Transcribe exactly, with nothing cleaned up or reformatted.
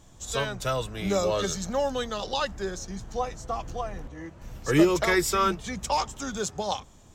Something tells me he no, wasn't. No, because he's normally not like this. He's play. Stop playing, dude. Stop Are you okay, son? He talks through this box.